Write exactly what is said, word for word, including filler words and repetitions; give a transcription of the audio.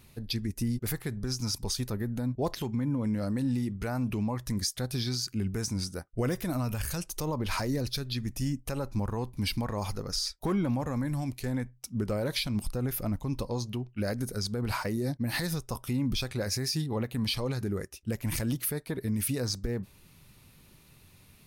جي بي تي بفكره بيزنس بسيطه جدا واطلب منه انه يعمل لي براند وماركتنج استراتيجيز للبيزنس ده. ولكن انا دخلت طلب الحقيقه لشات جي بي تي ثلاث مرات مش مره واحده بس. كل مره منهم كانت بدايركشن مختلف انا كنت قصده لعده اسباب الحقيقه من حيث التقييم بشكل اساسي، ولكن مش هقولها دلوقتي. لكن خليك فاكر ان في اسباب